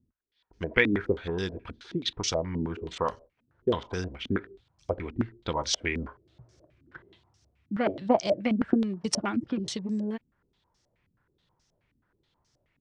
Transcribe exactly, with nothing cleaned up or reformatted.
Men bagefter havde jeg det præcis på samme måde som før. Jeg var stadig mig selv, og det var det, der var det svære. Hvad, hvad, er, hvad er det for en veteranskikkelse, vi møder?